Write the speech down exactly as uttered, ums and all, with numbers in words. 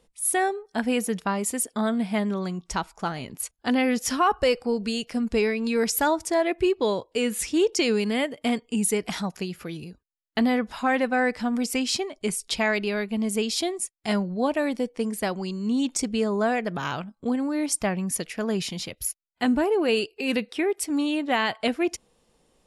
some of his advice is on handling tough clients. Another topic will be comparing yourself to other people. Is he doing it, and is it healthy for you? Another part of our conversation is charity organizations and what are the things that we need to be alert about when we're starting such relationships. And by the way, it occurred to me that every time